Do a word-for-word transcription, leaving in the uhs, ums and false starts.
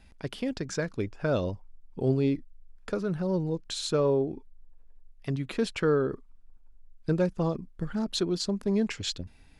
I can't exactly tell, only Cousin Helen looked so... and you kissed her, and I thought perhaps it was something interesting.